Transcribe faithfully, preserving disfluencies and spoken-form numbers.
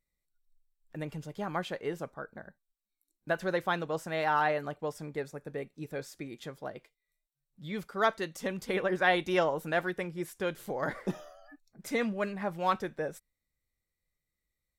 And then Kim's like, yeah, Marcia is a partner. That's where they find the Wilson A I, and like Wilson gives like the big ethos speech of like, you've corrupted Tim Taylor's ideals and everything he stood for. Tim wouldn't have wanted this.